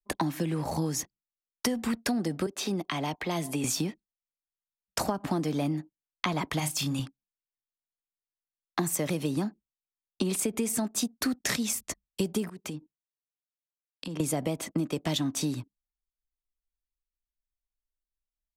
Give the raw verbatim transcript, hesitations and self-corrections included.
en velours rose, deux boutons de bottines à la place des yeux, trois points de laine à la place du nez. En se réveillant, il s'était senti tout triste et dégoûté. Élisabeth n'était pas gentille.